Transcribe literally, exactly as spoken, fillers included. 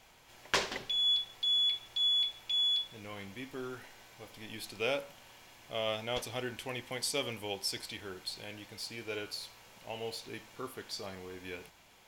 Annoying beeper, we'll have to get used to that. Uh, now it's one hundred twenty point seven volts, sixty hertz, and you can see that it's almost a perfect sine wave yet.